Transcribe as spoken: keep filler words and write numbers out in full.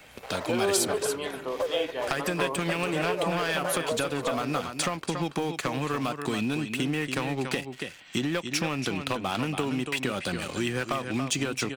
있다고 말했습니다. 바이든 대통령은 이날 통화에 앞서 기자들과 만나 트럼프 후보 경호를 맡고 있는 비밀 경호국에 인력 충원 등 더 많은 도움이 필요하다며 의회가 움직여줄